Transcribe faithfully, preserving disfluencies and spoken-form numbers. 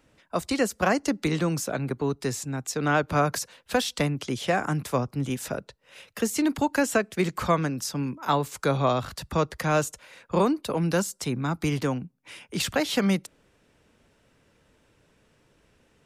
auf die das breite Bildungsangebot des Nationalparks verständliche Antworten liefert. Christine Brucker sagt willkommen zum Aufgehorcht-Podcast rund um das Thema Bildung. Ich spreche mit